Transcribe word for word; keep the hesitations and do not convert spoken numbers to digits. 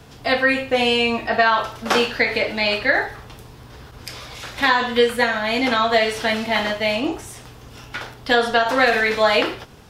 everything about the Cricut Maker, how to design and all those fun kind of things. Tells about the rotary blade.